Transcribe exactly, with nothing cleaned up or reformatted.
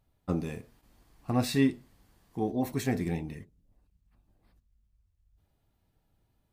なんで、話、こう往復しないといけないんで、